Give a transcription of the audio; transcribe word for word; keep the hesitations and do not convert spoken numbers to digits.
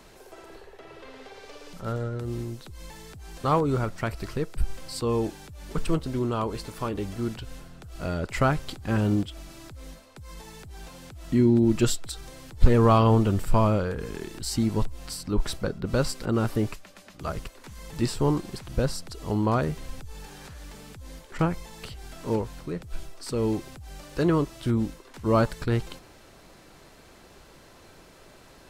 And now you have tracked the clip, so what you want to do now is to find a good uh, track, and you just play around and see what looks be the best. And I think like this one is the best on my track or clip. So then you want to right click